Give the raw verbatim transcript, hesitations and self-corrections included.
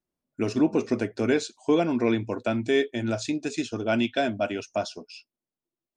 Los grupos protectores juegan un rol importante en la síntesis orgánica en varios pasos.